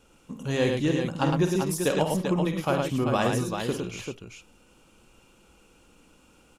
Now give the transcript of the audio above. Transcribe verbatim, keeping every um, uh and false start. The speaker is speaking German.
reagierten angesichts der offenkundig falschen Beweise kritisch.